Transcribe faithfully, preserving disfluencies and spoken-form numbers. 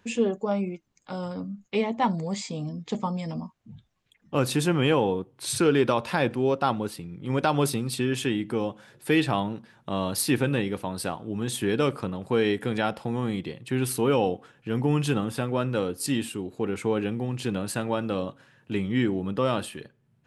就是关于呃 A I 大模型这方面的吗？呃，其实没有涉猎到太多大模型，因为大模型其实是一个非常呃细分的一个方向，我们学的可能会更加通用一点，就是所有人工智能相关的技术或者说人工智能相关的领域，我们都要学。